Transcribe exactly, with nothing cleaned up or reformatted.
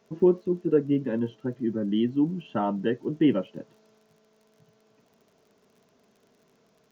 bevorzugte dagegen eine Strecke über Lesum, Scharmbeck und Beverstedt.